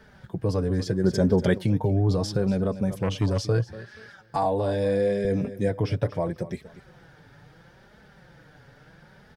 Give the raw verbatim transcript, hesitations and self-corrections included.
Kúpil za deväťdesiatdeväť centov tretinkovú zase v nevratnej fľaši zase. Ale akože tá kvalita tých